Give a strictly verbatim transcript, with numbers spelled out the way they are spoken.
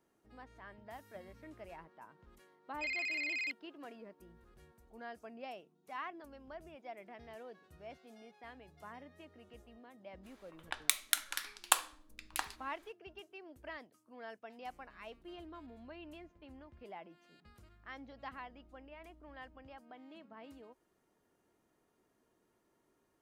માં શાનદાર પ્રદર્શન કર્યા હતા. ભારતીય ટીમની ટિકિટ મળી હતી. કુણાલ પંડ્યાએ ચાર નવેમ્બર બે હજાર અઢાર ના રોજ વેસ્ટ ઇન્ડિઝ સામે ભારતીય ક્રિકેટ ટીમમાં ડેબ્યુ કર્યું હતું. ભારતીય ક્રિકેટ ટીમ ઉપરાંત કૃણાલ પંડ્યા પણ આઈપીએલમાં મુંબઈ ઇન્ડિયન્સ ટીમનો ખેલાડી છે. આમ જોતા હાર્દિક પંડ્યા અને કૃણાલ પંડ્યા બંને ભાઈઓ